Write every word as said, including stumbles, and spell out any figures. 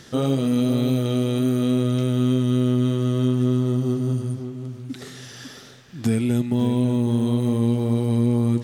دل ما